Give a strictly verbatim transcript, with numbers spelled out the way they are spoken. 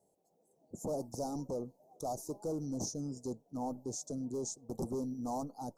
For example, classical missions did not distinguish between non-active